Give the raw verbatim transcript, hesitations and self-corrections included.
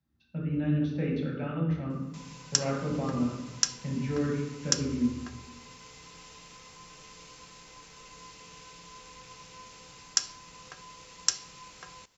of the United States are Donald Trump, Barack Obama, and George W.